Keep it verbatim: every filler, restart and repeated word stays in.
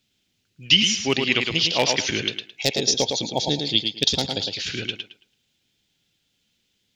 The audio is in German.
Dies wurde jedoch nicht ausgeführt, hätte es doch zum offenen Krieg mit Frankreich geführt.